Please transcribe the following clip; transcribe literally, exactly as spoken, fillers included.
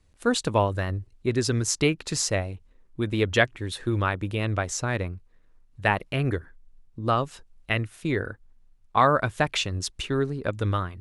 First of all, then, it is a mistake to say, with the objectors whom I began by citing, that anger, love, and fear are affections purely of the mind.